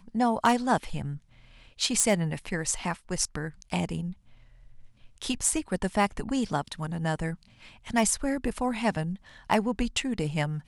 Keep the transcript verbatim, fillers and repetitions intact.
no, I love him," she said in a fierce half-whisper, adding, "Keep secret the fact that we loved one another, and I swear before heaven I will be true to him